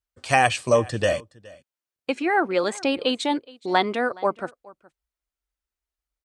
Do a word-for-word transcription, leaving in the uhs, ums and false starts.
cash flow today. If you're a real estate agent, lender, or professional